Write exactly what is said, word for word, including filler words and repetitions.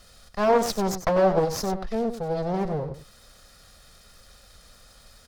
Alice was always so painfully little.